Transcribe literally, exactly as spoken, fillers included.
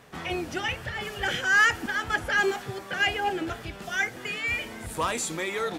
Enjoy tayong lahat! Sama-sama po tayo na makiparty! Vice Mayor